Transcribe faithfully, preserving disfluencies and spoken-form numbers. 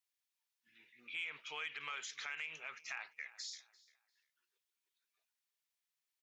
He employed the most cunning of tactics.